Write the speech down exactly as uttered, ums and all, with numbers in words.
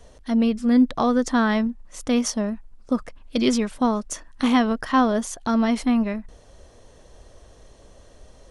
I made lint all the time. Stay, sir. Look, it is your fault. I have a callus on my finger.